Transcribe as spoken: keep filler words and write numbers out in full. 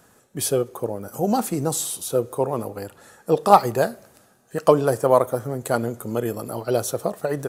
بسبب كورونا. هو ما في نص سبب كورونا وغيره. القاعدة في قول الله تبارك وتعالى: فمن كان منكم مريضا أو على سفر فعدة